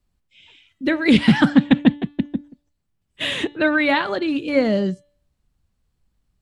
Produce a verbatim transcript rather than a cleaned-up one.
The re- the reality is